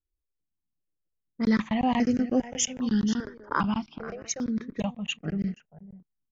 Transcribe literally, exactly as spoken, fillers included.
بالاخره باید اینو بکشیم یا نه؟ ابد که نمیشه اون تو جا خوش کنه